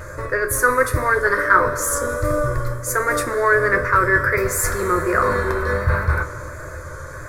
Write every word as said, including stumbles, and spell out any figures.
that it's so much more than a house, so much more than a powder crazed ski mobile.